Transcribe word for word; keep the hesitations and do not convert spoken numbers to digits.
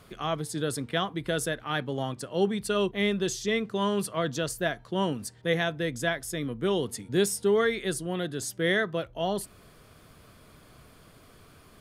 obviously doesn't count because that eye belonged to Obito, and the Shin clones are just that, clones. They have the exact same ability. This story is one of despair, but also